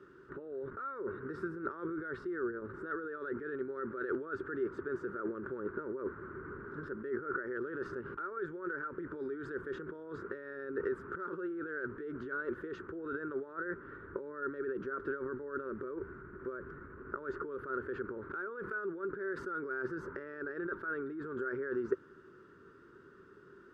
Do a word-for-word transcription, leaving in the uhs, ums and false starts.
hole. Oh, this is an Abu Garcia reel. It's not really all that good anymore, but it was pretty expensive at one point. Oh, whoa. That's a big hook right here. Look at this thing. I always wonder how people lose their fishing poles, and it's probably either a big giant fish pulled it in the water, or maybe they dropped it overboard on a boat, but always cool to find a fishing pole. I only found one pair of sunglasses, and I ended up finding these ones right here. These